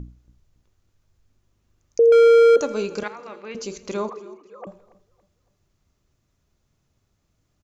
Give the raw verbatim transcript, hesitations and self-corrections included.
этого играла в этих трех